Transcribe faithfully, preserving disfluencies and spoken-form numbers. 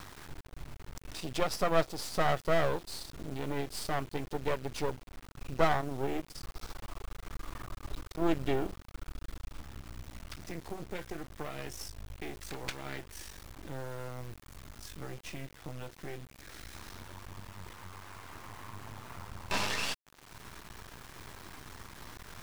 If you're just about to start out, you need something to get the job done with, it would do. I think compared to the price, it's alright. Um, it's very cheap on that grid.